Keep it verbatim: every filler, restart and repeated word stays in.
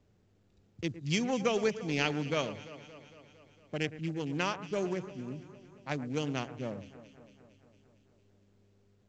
If you will go with me, I will go. But if you will not go with me, I will not go.